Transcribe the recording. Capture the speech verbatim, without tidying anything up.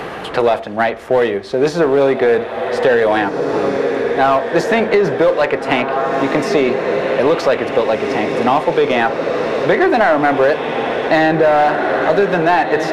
to left and right for you. So this is a really good stereo amp. Now, this thing is built like a tank. You can see it looks like it's built like a tank. It's an awful big amp, bigger than I remember it. And uh, other than that, it's